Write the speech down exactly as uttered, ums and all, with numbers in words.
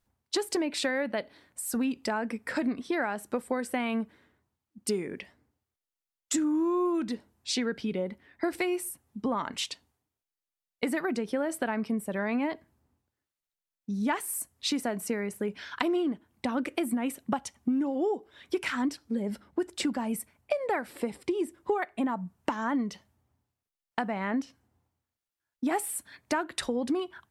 just to make sure that sweet Doug couldn't hear us before saying, "Dude." "Dude," she repeated, her face blanched. "Is it ridiculous that I'm considering it?" "Yes," she said seriously. "I mean, Doug is nice, but no, you can't live with two guys in their fifties who are in a band." "A band?" "Yes, Doug told me